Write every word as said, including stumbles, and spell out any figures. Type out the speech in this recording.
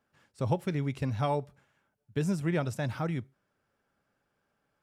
So hopefully we can help business really understand how do you